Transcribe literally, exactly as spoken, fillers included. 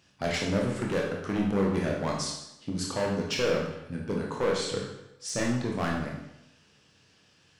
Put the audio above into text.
I shall never forget a pretty boy we had once. He was called the Cherub, and had been a chorister, sang divinely.